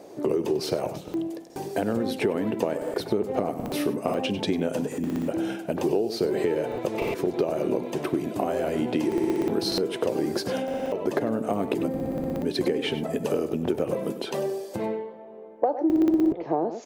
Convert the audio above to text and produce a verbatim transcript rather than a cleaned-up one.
Global South. Anna is joined by expert partners from Argentina and India, and we'll also hear a playful dialogue between I I E D and research colleagues about the current argument for mitigation in urban development. Welcome to the podcast.